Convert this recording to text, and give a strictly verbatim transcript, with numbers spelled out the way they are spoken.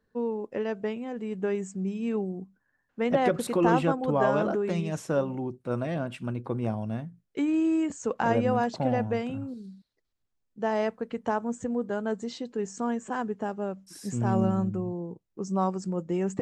ele é bem ali dois mil, bem É da porque a época que psicologia tava atual, ela mudando tem essa isso. luta, né, antimanicomial, né? Isso, Ela é aí eu muito acho que ele é contra. bem da época que estavam se mudando as instituições, sabe? Tava Sim. instalando os novos modelos.